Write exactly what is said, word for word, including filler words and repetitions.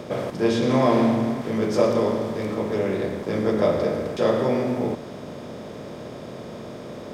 Deci nu am învățat-o din copilărie, din păcate. Și acum,